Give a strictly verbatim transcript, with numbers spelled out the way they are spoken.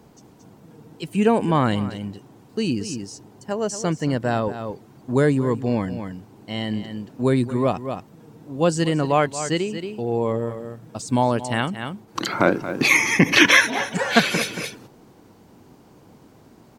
If you don't mind, please tell us something about where you were born and where you grew up. Was it in a large city or a smaller town? Hi.